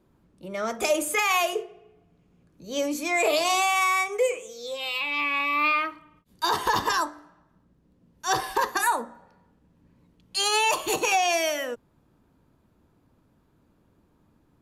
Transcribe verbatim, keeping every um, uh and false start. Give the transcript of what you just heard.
You know what they say? Use your hand. Yeah. Oh. Oh. Ew.